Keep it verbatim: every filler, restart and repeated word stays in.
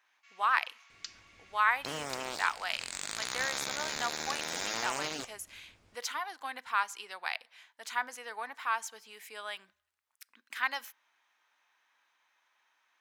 Why? Why do you think that way? Like, there is literally no point to think that way, because the time is going to pass either way. The time is either going to pass with you feeling kind of